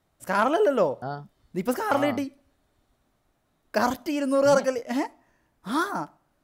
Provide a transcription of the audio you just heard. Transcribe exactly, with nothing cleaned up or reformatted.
സ്കാറിലല്ലോ, ഇപ്പൊ സ്കാറിൽ കിട്ടി കറക്റ്റ് ഇരുന്നൂറ് കറക്കല്. ഏഹ് ആ